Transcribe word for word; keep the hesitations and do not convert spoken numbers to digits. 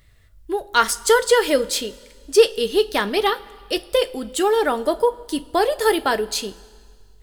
ମୁଁ ଆଶ୍ଚର୍ଯ୍ୟ ହେଉଛି ଯେ ଏହି କ୍ୟାମେରା ଏତେ ଉଜ୍ଜ୍ୱଳ ରଙ୍ଗକୁ କିପରି ଧରିପାରୁଛି।